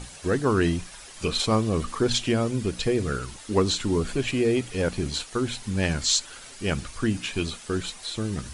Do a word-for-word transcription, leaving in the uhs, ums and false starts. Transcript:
Gregory, the son of Christian the tailor, was to officiate at his first Mass and preach his first sermon.